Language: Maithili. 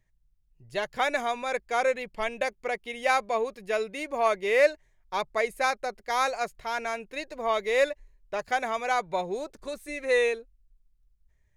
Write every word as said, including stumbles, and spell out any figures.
जखन हमर कर रिफंडक प्रक्रिया बहुत जल्दी भऽ गेल आ पैसा तत्काल स्थानांतरित भऽ गेल तखन हमरा बहुत खुशी भेल।